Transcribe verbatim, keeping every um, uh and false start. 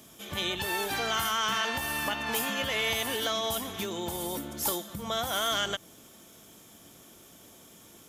ให้ลูกหลานบัดนี้เล่นล้นอยู่สุขมา